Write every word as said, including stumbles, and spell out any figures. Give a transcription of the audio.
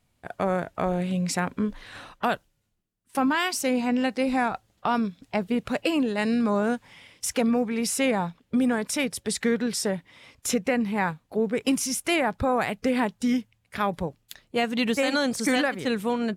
at, at hænge sammen. Og for mig at se handler det her om, at vi på en eller anden måde skal mobilisere minoritetsbeskyttelse til den her gruppe. Insistere på, at det har de krav på. Ja, fordi du sagde noget interessant i telefonen, at